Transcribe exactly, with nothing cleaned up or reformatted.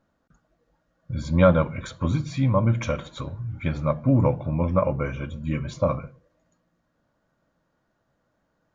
Zmianę ekspozycji mamy w czerwcu, więc na pół roku można obejrzeć dwie wystawy